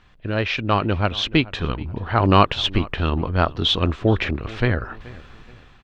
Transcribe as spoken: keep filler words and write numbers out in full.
and I should not know how to speak to them, or how not to speak to them about this unfortunate affair.